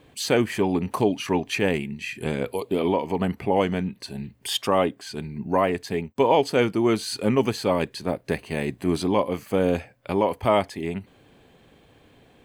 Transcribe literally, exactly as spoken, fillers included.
social and cultural change, uh, a lot of unemployment and strikes and rioting. But also there was another side to that decade. There was a lot of uh, a lot of partying.